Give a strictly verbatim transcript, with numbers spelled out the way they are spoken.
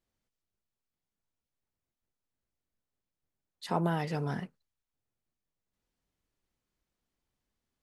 ชอบมากชอบมาก